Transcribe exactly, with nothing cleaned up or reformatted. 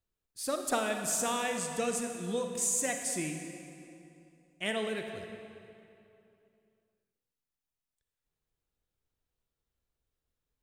Sometimes size doesn't look sexy analytically.